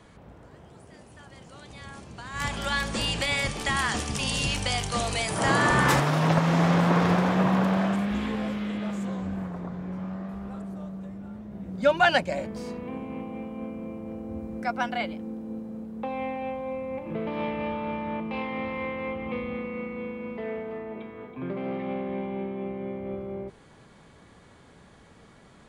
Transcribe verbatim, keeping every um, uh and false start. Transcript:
Senza vergogna parlo a divertirmi per comenzar. I on van aquests? Cap enrere.